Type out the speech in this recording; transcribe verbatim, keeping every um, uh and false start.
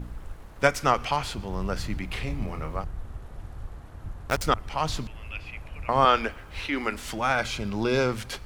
That's not possible unless he became one of us. That's not possible unless he put on human flesh and lived